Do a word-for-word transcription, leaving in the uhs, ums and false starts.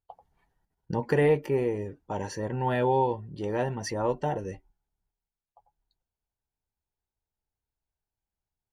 ¿No cree que para ser nuevo llega demasiado tarde?